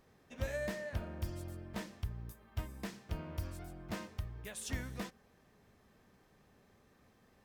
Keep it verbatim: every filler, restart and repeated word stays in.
Guess you go